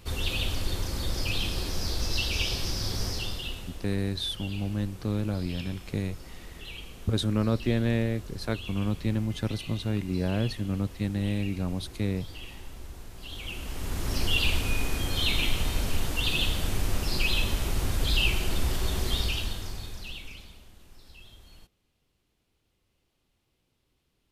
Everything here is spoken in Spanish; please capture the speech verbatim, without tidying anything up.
Es un momento de la vida en el que pues uno no tiene, exacto, uno no tiene muchas responsabilidades y uno no tiene, digamos que,